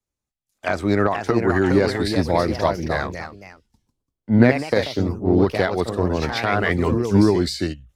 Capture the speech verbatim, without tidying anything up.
As we entered October here, yes, we see volumes dropping down. Next session, we'll look at what's going on in China, and you'll really see